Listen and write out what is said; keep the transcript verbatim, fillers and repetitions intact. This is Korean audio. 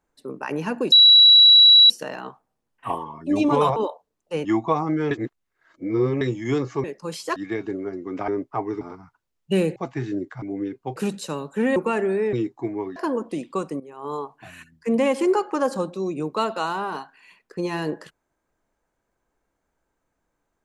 좀 많이 하고 있어요. 아, 요거, 네. 요거 하면 너는 유연성을 더 시작 이래야 되는 거 아니고 나는 아무래도 네. 뻣뻣해지니까 몸이 뻑 그렇죠. 그래서 요가를 있고 뭐 시작한 것도 있거든요. 음. 근데 생각보다 저도 요가가 그냥